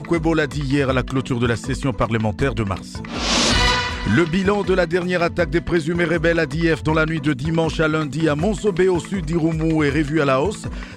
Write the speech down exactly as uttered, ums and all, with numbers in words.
Kwebo l'a dit hier à la clôture de la session parlementaire de mars. Le bilan de la dernière attaque des présumés rebelles A D F dans la nuit de dimanche à lundi à Monsobé au sud d'Irumu est revu à la hausse.